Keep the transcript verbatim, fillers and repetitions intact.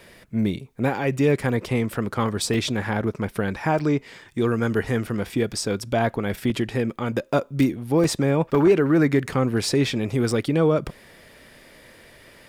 me. And that idea kind of came from a conversation I had with my friend Hadley. You'll remember him from a few episodes back when I featured him on the Upbeat Voicemail. But we had a really good conversation, and he was like, you know what?